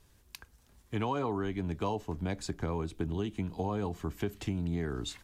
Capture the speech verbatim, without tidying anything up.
An oil rig in the Gulf of Mexico has been leaking oil for fifteen years.